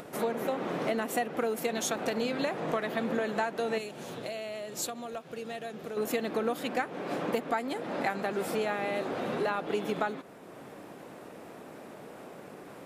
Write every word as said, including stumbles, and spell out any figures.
Esfuerzo en hacer producciones sostenibles, por ejemplo el dato de eh, somos los primeros en producción ecológica de España, Andalucía es la principal.